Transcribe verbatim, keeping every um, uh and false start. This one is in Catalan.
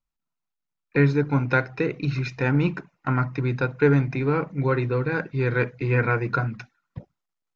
És de contacte i sistèmic, amb activitat preventiva, guaridora i erradicant.